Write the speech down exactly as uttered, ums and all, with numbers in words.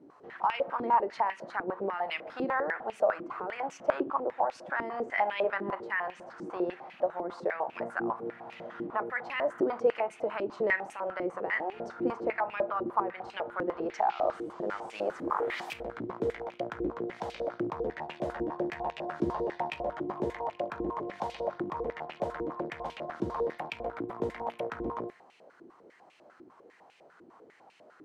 I finally had a chance to chat with Malin and Peter. We saw Italian's take on the horse trends, and I even had a chance to see the horse show myself. Now, for a chance to win tickets to H and M Sunday's event, please check out my blog five inch and up for the details, and I'll see you tomorrow.